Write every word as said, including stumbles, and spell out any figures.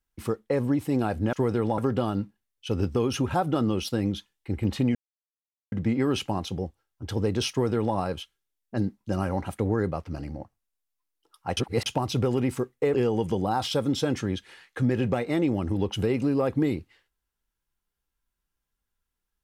for everything I've never their ever done, so that those who have done those things can continue to be irresponsible until they destroy their lives, and then I don't have to worry about them anymore. I took responsibility for every ill of the last seven centuries committed by anyone who looks vaguely like me,